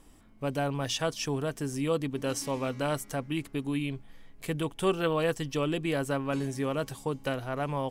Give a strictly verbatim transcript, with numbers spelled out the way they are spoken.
و در مشهد شهرت زیادی به دست آورده است تبریک بگوییم که دکتر روایت جالبی از اولین زیارت خود در حرم آقا